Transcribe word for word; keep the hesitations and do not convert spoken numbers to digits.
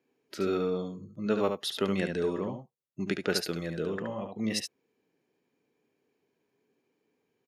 undeva spre o mie de euro, un pic peste o mie de euro, acum este